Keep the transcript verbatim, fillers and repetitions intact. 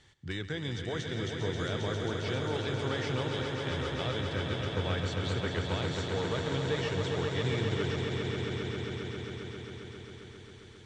The opinions voiced in this program are for general information only and are not intended to provide specific advice or recommendations for any individual.